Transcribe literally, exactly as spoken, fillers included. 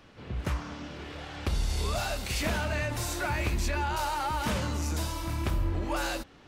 We're killing strangers. We're